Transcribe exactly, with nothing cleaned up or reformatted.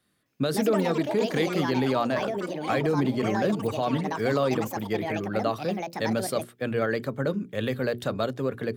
மசிடோனியாவிற்கு கிரேக்க எல்லையான ஐடோமினியில் உள்ள முகாமில் ஏழாயிரம் குடியேறிகள் உள்ளதாக எம் எஸ் எஃப் என்று அழைக்கப்படும் எல்லைகளற்ற மருத்துவர்களுக்கு